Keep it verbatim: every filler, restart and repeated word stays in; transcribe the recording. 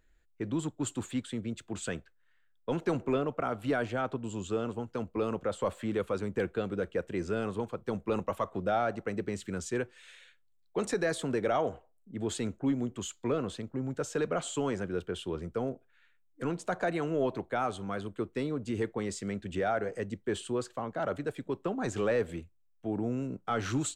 Reduz o custo fixo em vinte por cento. Vamos ter um plano para viajar todos os anos, vamos ter um plano para sua filha fazer um intercâmbio daqui a três anos, vamos ter um plano para a faculdade, para a independência financeira. Quando você desce um degrau e você inclui muitos planos, você inclui muitas celebrações na vida das pessoas. Então, eu não destacaria um ou outro caso, mas o que eu tenho de reconhecimento diário é de pessoas que falam, cara, a vida ficou tão mais leve por um ajuste